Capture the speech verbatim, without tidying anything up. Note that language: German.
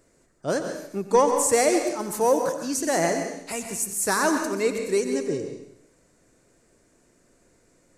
Und Gott sagt am Volk Israel, hey, das Zelt, wo ich drinnen bin,